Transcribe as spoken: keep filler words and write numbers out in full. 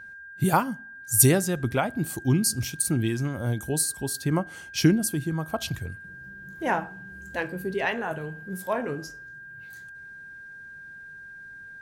Ja, sehr, sehr begleitend für uns im Schützenwesen. Ein großes, großes Thema. Schön, dass wir hier mal quatschen können. Ja, danke für die Einladung. Wir freuen uns.